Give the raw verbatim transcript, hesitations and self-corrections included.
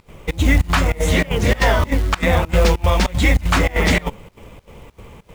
Get down, get down, little mama, get down.